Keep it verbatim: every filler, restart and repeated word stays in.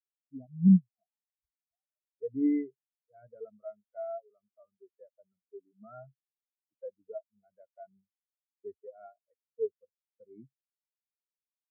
yang menyimpan. Jadi ya dalam rangka ulang tahun B C A ke enam puluh lima kita juga mengadakan B C A Expo Perseri